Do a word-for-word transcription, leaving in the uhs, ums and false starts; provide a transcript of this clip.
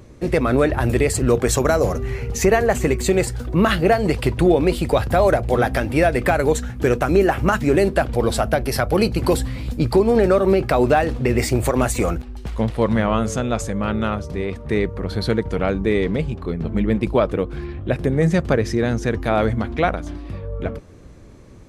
Manuel Andrés López Obrador. Serán las elecciones más grandes que tuvo México hasta ahora por la cantidad de cargos, pero también las más violentas por los ataques a políticos y con un enorme caudal de desinformación. Conforme avanzan las semanas de este proceso electoral de México en dos mil veinticuatro, las tendencias parecieran ser cada vez más claras. La